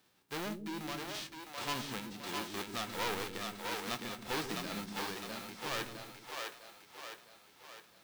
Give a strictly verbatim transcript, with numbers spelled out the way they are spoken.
There won't be much conquering to do, so it's not heroic, and there's nothing opposing them, so it can't be hard.